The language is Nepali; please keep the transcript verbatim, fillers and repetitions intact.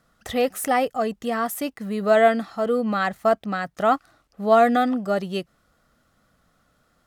थ्रेक्सलाई ऐतिहासिक विवरणहरू मार्फत मात्र वर्णन गरिएको छ।